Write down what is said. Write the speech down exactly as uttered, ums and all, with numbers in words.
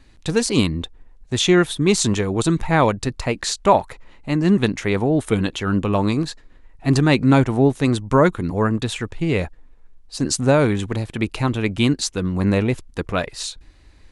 To this end, the sheriff's messenger was empowered to take stock and inventory of all furniture and belongings, and to make note of all things broken or in disrepair, since those would have to be counted against them when they left the place.